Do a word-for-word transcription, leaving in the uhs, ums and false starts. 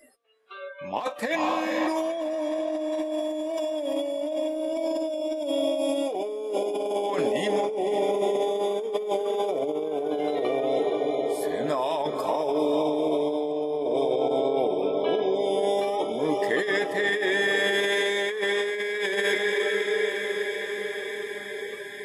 마텐루 니모 세나카오 누케테